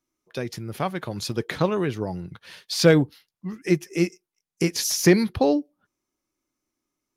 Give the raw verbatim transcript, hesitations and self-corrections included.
updating the favicon, so the color is wrong. So it it it's simple,